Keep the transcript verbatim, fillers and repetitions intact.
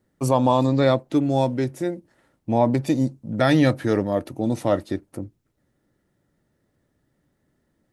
zamanında yaptığı muhabbetin muhabbeti ben yapıyorum artık onu fark ettim.